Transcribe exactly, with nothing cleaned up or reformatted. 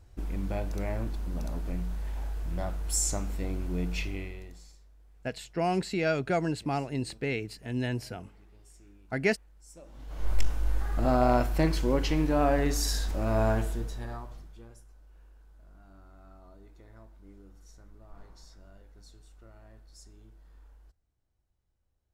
in background. I'm gonna open up something which is that strong C I O governance model in spades, and then some. Our guest. So, uh, thanks for watching, guys. Uh, if it helped, just uh, you can help me with some likes. Uh, you can subscribe to see